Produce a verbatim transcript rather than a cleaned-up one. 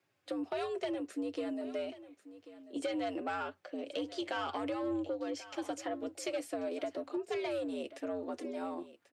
좀 허용되는 분위기였는데 이제는 막 그 애기가 어려운 곡을 시켜서 잘 못 치겠어요 이래도 컴플레인이 들어오거든요.